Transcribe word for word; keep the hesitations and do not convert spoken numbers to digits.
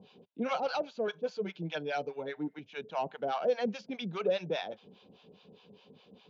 You know, I I'm sorry, just so we can get it out of the way, we we should talk about and and this can be good and bad.